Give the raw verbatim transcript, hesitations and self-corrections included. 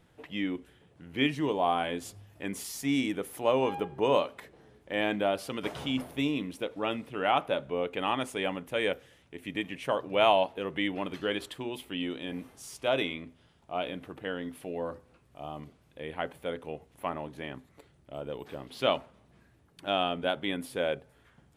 you visualize and see the flow of the book and uh, some of the key themes that run throughout that book. And honestly, I'm going to tell you, if you did your chart well, it'll be one of the greatest tools for you in studying uh, and preparing for um, a hypothetical final exam uh, that will come. So, um, that being said,